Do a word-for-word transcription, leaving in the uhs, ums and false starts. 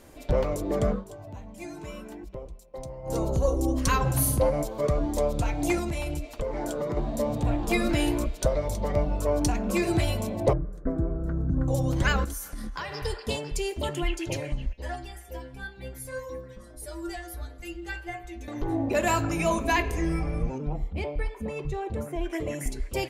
The whole house, vacuuming, vacuuming, vacuuming, whole house. I'm cooking tea for twenty-two. The guests are coming soon, so there's one thing I've left to do. Get out the old vacuum. It brings me joy to say the least. Take